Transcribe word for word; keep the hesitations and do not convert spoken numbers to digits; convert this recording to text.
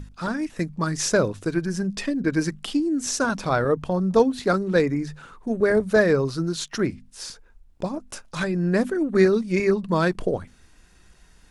I think myself that it is intended as a keen satire upon those young ladies who wear veils in the streets. But I never will yield my point.